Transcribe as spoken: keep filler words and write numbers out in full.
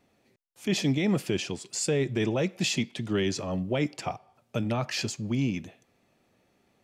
Fish and game officials say they like the sheep to graze on whitetop, a noxious weed.